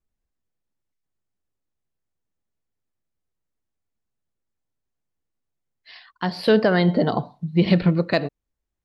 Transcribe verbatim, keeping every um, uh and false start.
Assolutamente no, direi proprio carino.